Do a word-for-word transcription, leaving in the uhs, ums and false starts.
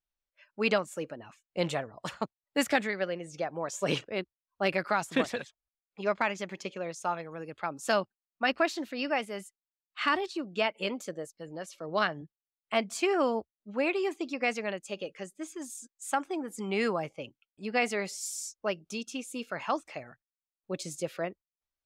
We don't sleep enough in general. This country really needs to get more sleep, it, like across the board. Your product in particular is solving a really good problem. So my question for you guys is, how did you get into this business, for one? And two, where do you think you guys are going to take it? Because this is something that's new, I think. You guys are like D T C for healthcare, which is different.